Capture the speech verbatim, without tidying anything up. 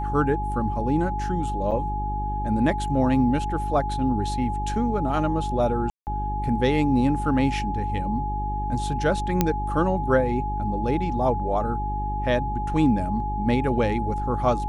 heard it from Helena Truslove, and the next morning Mister Flexen received two anonymous letters conveying the information to him and suggesting that Colonel Grey and the Lady Loudwater had, between them, made away with her husband.